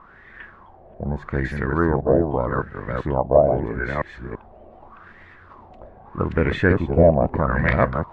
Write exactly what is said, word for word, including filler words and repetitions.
In this case, a real bull rider. See how bright it is. A little bit of shaky camera coming out.